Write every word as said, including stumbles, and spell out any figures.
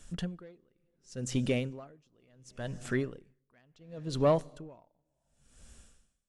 loved him greatly, since he gained largely and spent freely, granting of his wealth to all.